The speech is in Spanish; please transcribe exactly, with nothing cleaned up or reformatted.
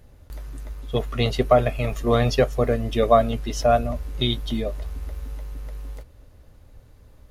Sus principales influencias fueron Giovanni Pisano y Giotto.